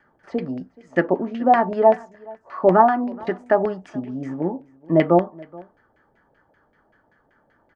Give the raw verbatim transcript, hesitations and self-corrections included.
V středí se používá výraz chování představující výzvu nebo